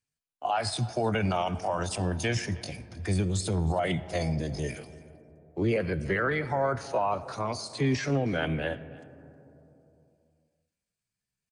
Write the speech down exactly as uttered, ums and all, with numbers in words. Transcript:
I supported nonpartisan redistricting because it was the right thing to do. We had a very hard-fought constitutional amendment